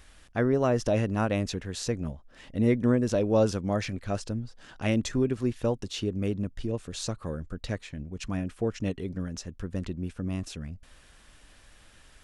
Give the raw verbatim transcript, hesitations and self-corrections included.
I realized I had not answered her signal, and ignorant as I was of Martian customs, I intuitively felt that she had made an appeal for succor and protection which my unfortunate ignorance had prevented me from answering.